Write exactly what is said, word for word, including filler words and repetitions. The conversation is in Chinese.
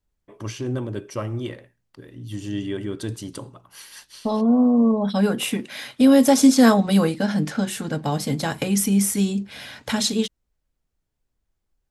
不是那么的专业，对，就是有有这几种吧。哦，好有趣！因为在新西兰，我们有一个很特殊的保险叫 A C C，它是一